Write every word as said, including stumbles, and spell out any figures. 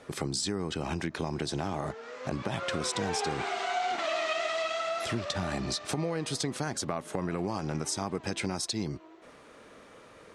from zero to one hundred kilometers an hour and back to a standstill three times. For more interesting facts about Formula One and the Sauber Petronas team,